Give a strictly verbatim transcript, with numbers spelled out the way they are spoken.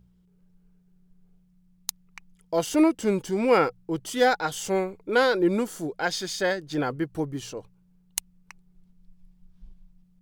Ɔsono tuntum a otua aso na ne nufu ahyehyɛ gyina bepɔw bi so.